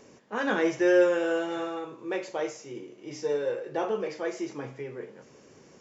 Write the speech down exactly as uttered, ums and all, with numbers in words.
Ah no, it's the McSpicy. It's a double McSpicy is my favourite you know